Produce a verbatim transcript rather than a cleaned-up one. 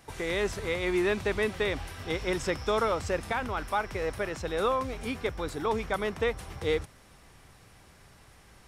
que es eh, evidentemente eh, el sector cercano al parque de Pérez Celedón y que pues lógicamente eh,